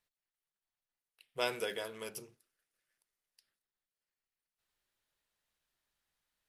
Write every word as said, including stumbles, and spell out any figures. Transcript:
Ben de gelmedim.